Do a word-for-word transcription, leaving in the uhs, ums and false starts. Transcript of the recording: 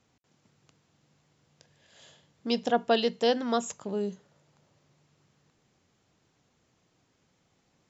метрополитен москвы